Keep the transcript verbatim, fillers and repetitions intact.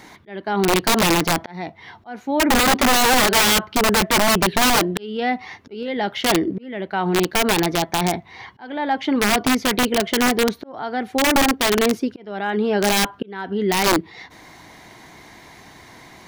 लड़का होने का माना जाता है। और फोर मंथ में अगर आपकी मतलब टर्मी दिखने लग गई है तो ये लक्षण भी लड़का होने का माना जाता है। अगला लक्षण बहुत ही सटीक लक्षण है दोस्तों, अगर फोर मंथ प्रेगनेंसी के दौरान ही अगर आपकी नाभि लाइन